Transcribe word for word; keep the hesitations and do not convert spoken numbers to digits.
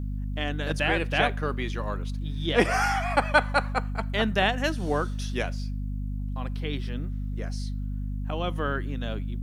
And that's that, great if that, Jack Kirby is your artist. Yes. And that has worked. Yes. On occasion. Yes. However, you know, you